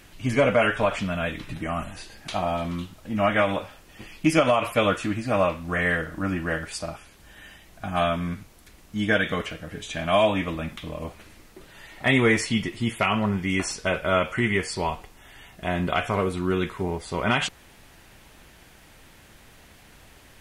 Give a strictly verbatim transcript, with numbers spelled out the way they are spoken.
he's got a better collection than I do, to be honest. Um, you know, I got a lot, he's got a lot of filler too. He's got a lot of rare, really rare stuff. Um, you got to go check out his channel. I'll leave a link below. Anyways, he he found one of these at a previous swap, and I thought it was really cool. So, and actually.